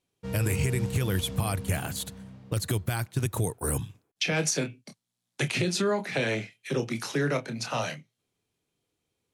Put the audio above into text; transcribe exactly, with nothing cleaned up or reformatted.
and the Hidden Killers podcast. Let's go back to the courtroom. Chad said, the kids are okay. It'll be cleared up in time.